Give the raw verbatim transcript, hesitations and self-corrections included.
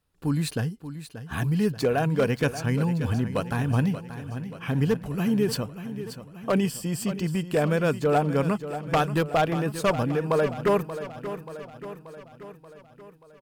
पुलिसलाई हामीले जडान गरेका छैनौँ भनी बताए भने हामीलाई बोलाइनेछ अनि सीसीटीभी क्यामेरा जडान गर्न बाध्य पारिनेछ भन्ने मलाई डर